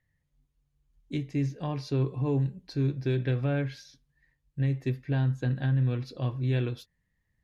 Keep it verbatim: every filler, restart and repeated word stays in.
It is also home to the diverse native plants and animals of Yellowstone.